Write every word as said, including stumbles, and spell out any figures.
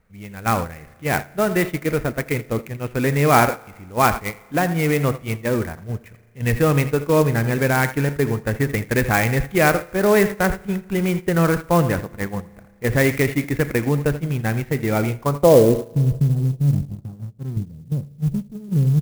bien a la hora de esquiar, donde Shiki resalta que en Tokio no suele nevar y si lo hace, la nieve no tiende a durar mucho. En ese momento es como Minami al ver a Aki le pregunta si está interesada en esquiar, pero esta simplemente no responde a su pregunta. Es ahí que Shiki se pregunta si Minami se lleva bien con todos.